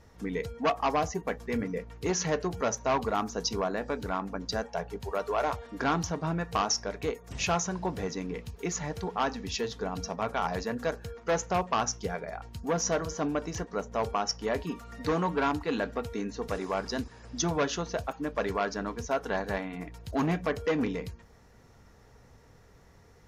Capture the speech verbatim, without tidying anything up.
मिले व आवासीय पट्टे मिले। इस हेतु प्रस्ताव ग्राम सचिवालय पर ग्राम पंचायत ताकीपुरा द्वारा ग्राम सभा में पास करके शासन को भेजेंगे। इस हेतु आज विशेष ग्राम सभा का आयोजन कर प्रस्ताव पास किया गया। वह सर्वसम्मति से प्रस्ताव पास किया कि दोनों ग्राम के लगभग तीन सौ परिवारजन जो वर्षों से अपने परिवारजनों के साथ रह रहे हैं, उन्हें पट्टे मिले।